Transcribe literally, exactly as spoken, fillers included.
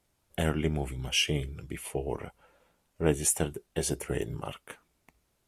Early movie machine before registered as a trademark.